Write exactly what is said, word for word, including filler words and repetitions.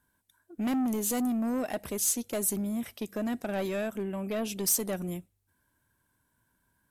Même les animaux apprécient Casimir qui connaît par ailleurs le langage de ces derniers.